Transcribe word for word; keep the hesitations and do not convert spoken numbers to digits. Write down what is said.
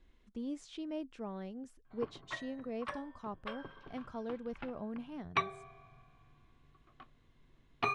These she made drawings, which she engraved on copper and colored with her own hands.